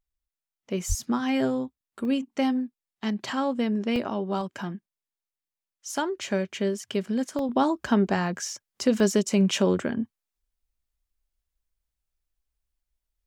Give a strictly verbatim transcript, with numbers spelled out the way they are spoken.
They smile, greet them, and tell them they are welcome. Some churches give little welcome bags to visiting children.